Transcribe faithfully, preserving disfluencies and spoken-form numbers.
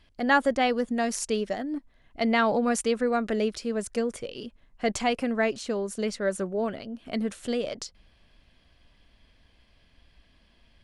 Another day with no Stephen, and now almost everyone believed he was guilty, had taken Rachel's letter as a warning and had fled.